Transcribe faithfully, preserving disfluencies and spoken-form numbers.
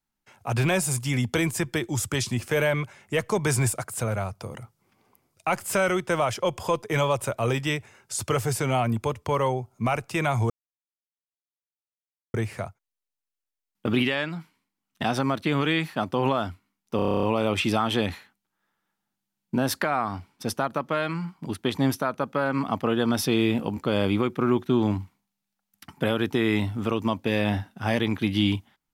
A dnes sdílí principy úspěšných firem jako business akcelerátor. Akcelerujte váš obchod, inovace a lidi s profesionální podporou Martina Huricha. Dobrý den, já jsem Martin Hurich a tohle, tohle je další zážeh. Dneska se startupem, úspěšným startupem a projdeme si vývoj produktů, priority v roadmapě, hiring lidí